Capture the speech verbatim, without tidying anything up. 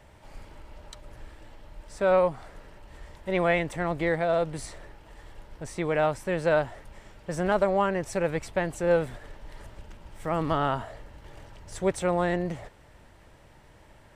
So anyway, internal gear hubs. Let's see what else. There's a there's another one. It's sort of expensive, from uh, Switzerland.